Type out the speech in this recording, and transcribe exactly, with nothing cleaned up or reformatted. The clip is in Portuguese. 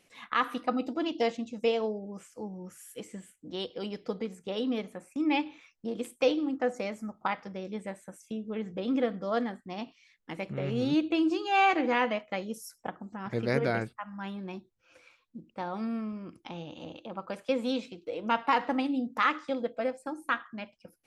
Ah, fica muito bonito. A gente vê os, os esses ga- YouTubers gamers assim, né? E eles têm muitas vezes no quarto deles essas figures bem grandonas, né? Mas é que Uhum, daí tem dinheiro já, né, para isso, para comprar uma é figure desse verdade. tamanho, né? Então, é, é uma coisa que exige. Mas para também limpar aquilo depois deve ser um saco, né? Porque